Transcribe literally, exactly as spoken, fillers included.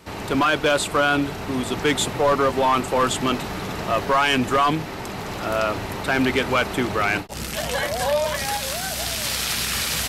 To my best friend, who's a big supporter of law enforcement, uh, Brian Drum. Uh, time to get wet too, Brian.